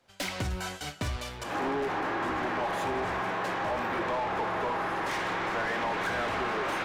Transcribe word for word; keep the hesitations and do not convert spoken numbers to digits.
Tout le morceau en dedans, top top, c'est un entrée un peu